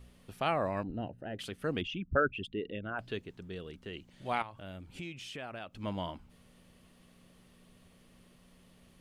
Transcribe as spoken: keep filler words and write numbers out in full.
The firearm, not actually from me. She purchased it, and I took it to Billy T. Wow. Um, huge shout out to my mom.